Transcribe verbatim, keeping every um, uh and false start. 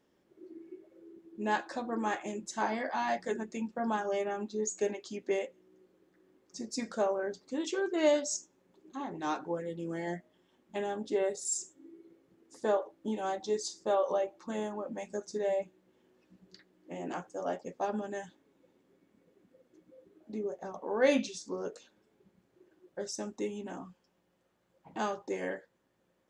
not cover my entire eye, because I think for my lid I'm just going to keep it to two colors. Because the truth is, I'm not going anywhere, and I'm just felt, you know, I just felt like playing with makeup today, and I feel like if I'm going to do an outrageous look or something, you know, out there,